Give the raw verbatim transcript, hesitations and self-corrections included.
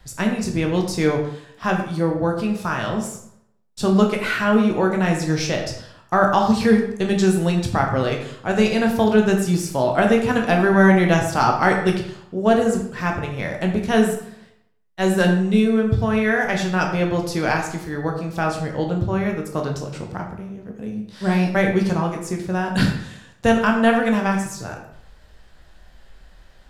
I need to be able to have your working files to look at how you organize your shit. Are all your images linked properly? Are they in a folder that's useful? Are they kind of everywhere on your desktop? Are like, what is happening here? And because as a new employer, I should not be able to ask you for your working files from your old employer. That's called intellectual property, everybody. Right. Right? We could all get sued for that. Then I'm never going to have access to that.